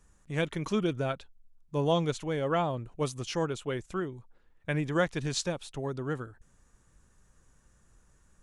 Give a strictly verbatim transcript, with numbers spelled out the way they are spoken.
He had concluded that the longest way around was the shortest way through, and he directed his steps toward the river.